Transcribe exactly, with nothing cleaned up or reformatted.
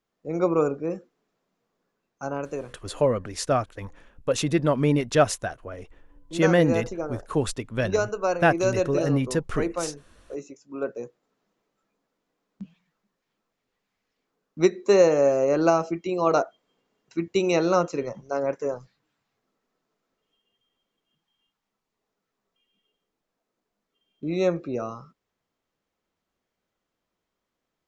It was horribly startling, but she did not mean it just that way. She amended with caustic venom. That little Anita Prince. With uh, fitting order. Fitting எல்லாம் வச்சிருக்கேன். நாங்க எடுத்துக்கலாம். U M P ஆ?